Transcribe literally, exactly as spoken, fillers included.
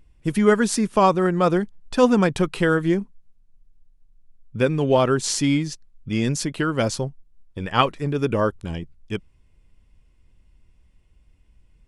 If you ever see Father and Mother, tell them I took care of you." Then the water seized the insecure vessel, and out into the dark night it